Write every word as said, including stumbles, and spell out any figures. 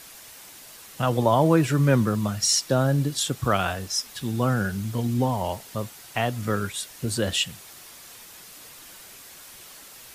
I will always remember my stunned surprise to learn the law of adverse possession.